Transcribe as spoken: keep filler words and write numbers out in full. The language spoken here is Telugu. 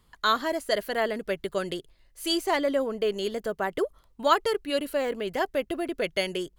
ఆహార సరఫరాలను పెట్టుకోండి, సీసాలలో ఉండే నీళ్లతోపాటు వాటర్ ప్యూరిఫైయర్ మీద పెట్టుబడి పెట్టండి.